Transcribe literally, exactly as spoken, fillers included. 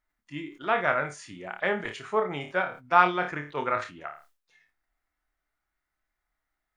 la garanzia è invece fornita dalla crittografia.